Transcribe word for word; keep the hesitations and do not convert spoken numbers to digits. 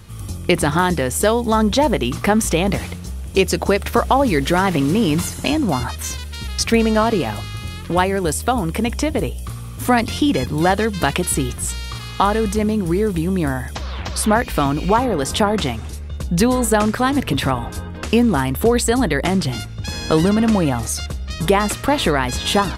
It's a Honda, so longevity comes standard. It's equipped for all your driving needs and wants. Streaming audio, wireless phone connectivity, front heated leather bucket seats, auto-dimming rear view mirror, smartphone wireless charging, dual zone climate control, inline four-cylinder engine, aluminum wheels, gas pressurized shocks,